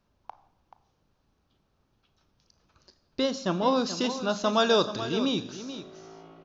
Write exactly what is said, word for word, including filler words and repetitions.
песня можешь сесть на самолет ремикс